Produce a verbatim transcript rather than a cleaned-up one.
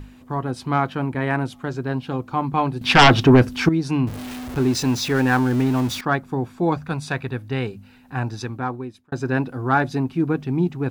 Protest march on Guyana's presidential compound charged with treason. Police in Suriname remain on strike for a fourth consecutive day, and Zimbabwe's president arrives in Cuba to meet with